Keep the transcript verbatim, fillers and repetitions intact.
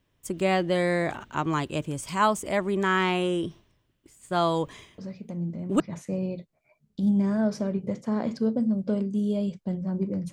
together. I'm like at his house every night. So, cosas que también tenemos we- que hacer. Y nada, o sea, ahorita estaba, estuve pensando todo el día y pensando y pensando.